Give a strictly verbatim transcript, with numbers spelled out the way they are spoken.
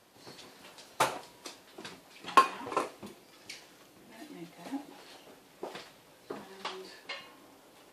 Let me go. And